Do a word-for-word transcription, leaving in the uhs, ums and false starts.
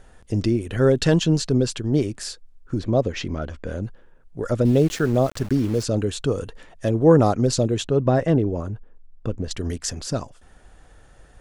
Indeed, her attentions to Mister Meeks, whose mother she might have been, were of a nature not to be misunderstood, and were not misunderstood by anyone but Mister Meeks himself.